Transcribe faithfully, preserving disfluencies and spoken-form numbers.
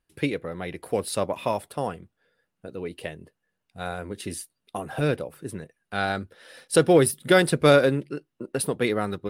Peterborough made a quad sub at half time at the weekend, um, which is unheard of, isn't it? Um, so, boys, going to Burton, let's not beat around the